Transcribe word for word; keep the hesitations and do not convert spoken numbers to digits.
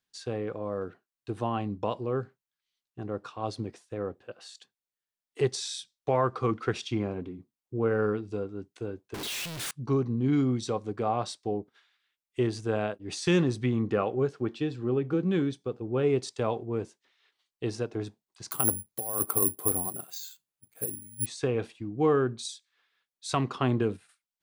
say, our divine butler and our cosmic therapist. It's barcode Christianity, where the, the, the, the chief good news of the gospel is that your sin is being dealt with, which is really good news, but the way it's dealt with is that there's this kind of barcode put on us. Okay, you say a few words, some kind of